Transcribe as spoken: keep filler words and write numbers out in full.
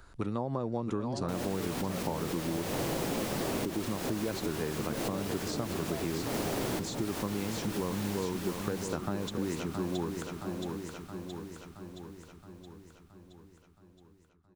But in all my wanderings I avoided one part of the wood. It was not till yesterday that I climbed to the summit of the hill and stood upon the ancient Roman road that threads the highest ridge of the wood.